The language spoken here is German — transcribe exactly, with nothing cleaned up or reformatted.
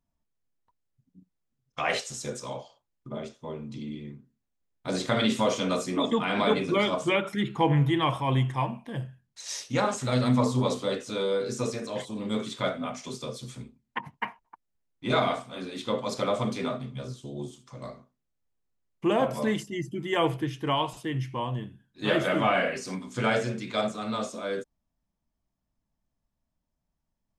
Reicht es jetzt auch? Vielleicht wollen die. Also ich kann mir nicht vorstellen, dass sie noch Also, einmal also diese plö Kraft. plötzlich kommen die nach Alicante. Ja, vielleicht einfach sowas. Vielleicht äh, ist das jetzt auch so eine Möglichkeit, einen Abschluss da zu finden. Ja, also ich glaube, Oscar Lafontaine hat nicht mehr so super lang. Aber Plötzlich siehst du die auf der Straße in Spanien. ja, Weißt wer du? weiß. Und vielleicht sind die ganz anders als